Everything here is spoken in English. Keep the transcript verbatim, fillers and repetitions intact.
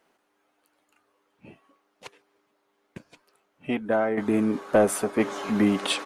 He died in Pacific Beach.